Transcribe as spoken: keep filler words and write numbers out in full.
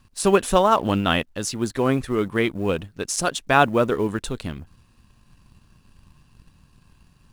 So it fell out one night, as he was going through a great wood, that such bad weather overtook him,